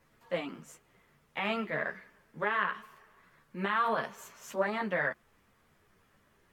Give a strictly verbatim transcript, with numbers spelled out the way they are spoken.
things: anger, wrath, malice, slander.